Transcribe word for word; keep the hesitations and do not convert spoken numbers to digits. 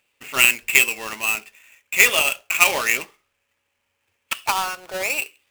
friend Kayla Wernemont. Kayla, how are you? I'm great.